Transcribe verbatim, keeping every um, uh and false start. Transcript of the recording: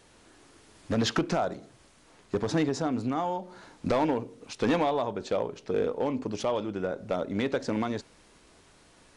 Da ne škrtari. Jer poslanik je sam znao da ono što njemu Allah obećao, što je on podučavao ljude da, da imetak se manje